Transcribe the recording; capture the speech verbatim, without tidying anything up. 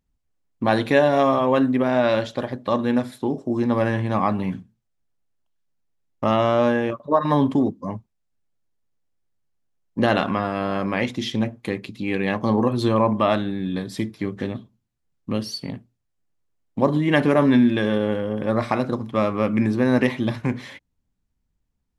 بعد كده والدي بقى اشترى حتة أرض هنا في السوق، وجينا بقى هنا وقعدنا هنا. فيعتبر أنا منطوق اه. لا لا، ما ما عشتش هناك كتير يعني، كنا بنروح زيارات بقى السيتي وكده بس يعني. برضه دي نعتبرها من ال- الرحلات اللي كنت بقى بقى بالنسبة لي أنا رحلة.